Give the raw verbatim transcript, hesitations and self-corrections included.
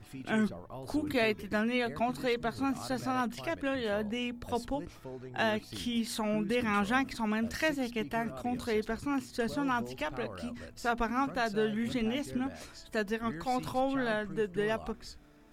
un coup qui a été donné contre les personnes en situation de handicap. Là, il y a des propos euh, qui sont dérangeants, qui sont même très inquiétants contre les personnes en situation de handicap, là, qui s'apparentent à de l'eugénisme, c'est-à-dire un contrôle de, de la population.